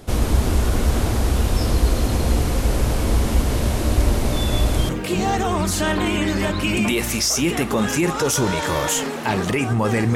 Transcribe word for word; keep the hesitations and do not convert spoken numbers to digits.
Quiero salir de aquí. diecisiete conciertos únicos al ritmo del